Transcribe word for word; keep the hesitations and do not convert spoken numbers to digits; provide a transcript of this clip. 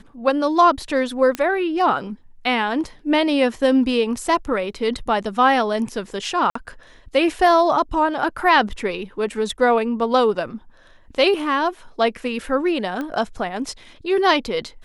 when the lobsters were very young, and, many of them being separated by the violence of the shock, they fell upon a crab tree which was growing below them. They have, like the farina of plants, united